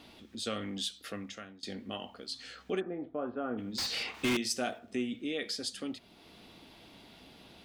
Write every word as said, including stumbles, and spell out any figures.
zones from transient markers. What it means by zones is that the E X S twenty